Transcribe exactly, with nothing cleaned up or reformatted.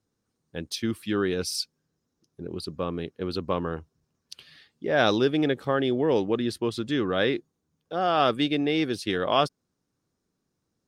and too furious, and it was a bum. It was a bummer. Yeah, living in a carny world. What are you supposed to do, right? Ah, Vegan Knave is here. Awesome.